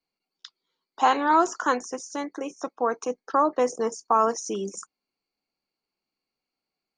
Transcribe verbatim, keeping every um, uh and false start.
Penrose consistently supported pro-business policies.